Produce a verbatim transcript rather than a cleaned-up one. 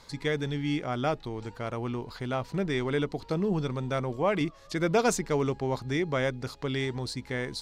سکه د نوي آلاتو د کارولو خلاف نه دی، ولې له پښتنو هنرمندانو غواړي چې د دغه سکولو په وخت دی باید د خپل موسیقي